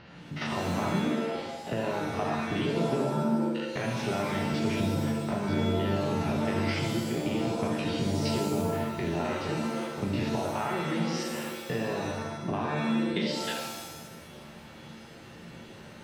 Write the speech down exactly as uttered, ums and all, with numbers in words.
Traumhagen, äh, ein paar Lehrerin, ganz lange inzwischen haben sie mehrere eine Schule für ehrenamtliche Missionen geleitet. Und die Frau Agewies äh, war, ist